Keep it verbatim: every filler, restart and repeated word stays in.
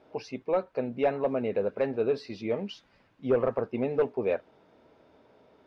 possible canviant la manera de prendre decisions i el repartiment del poder.